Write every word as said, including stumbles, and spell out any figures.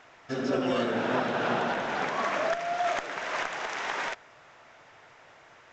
Senza